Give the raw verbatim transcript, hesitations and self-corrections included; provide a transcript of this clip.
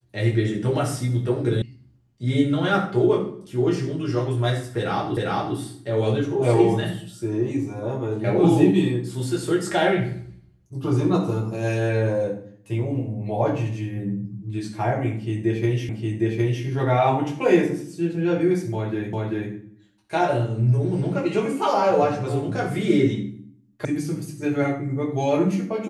R P G tão massivo, tão grande. E não é à toa que hoje um dos jogos mais esperados, esperados é o Elder Scrolls É seis, o né? seis, é, velho. É o Inclusive, sucessor de Skyrim. inclusive, Nathan, é, tem um mod de, de Skyrim que deixa a gente, que deixa a gente jogar multiplayer. Você você já viu esse mod aí? Mod aí? Cara, nu- nunca vi, já ouvi falar, eu acho, mas eu nunca vi ele. Inclusive, se você quiser jogar comigo agora, a gente pode